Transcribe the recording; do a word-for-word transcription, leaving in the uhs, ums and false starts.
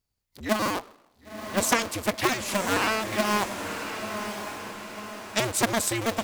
your, your sanctification and your intimacy with the